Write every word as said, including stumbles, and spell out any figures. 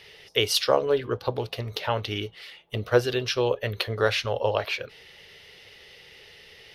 a strongly Republican county in presidential and congressional elections.